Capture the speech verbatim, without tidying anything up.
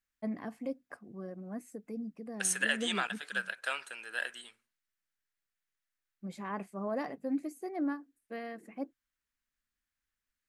بن افلك وممثل تاني كده بس ده بيشبه قديم على فكرة، الاسم. ده اكاونتنت ده قديم. مش عارفه، هو لا كان في السينما، في في حته